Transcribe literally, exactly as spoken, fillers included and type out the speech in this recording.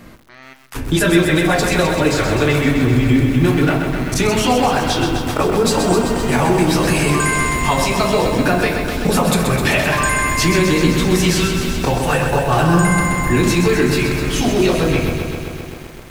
伊森没有没发现这个我哋常用嘅語語語點樣表達？形容說話很直，口穩手穩，有點手氣，好心當作魚乾背，好心就最平啊！情人節你出西施，各花入各眼啦，人情歸人情，數目要分明。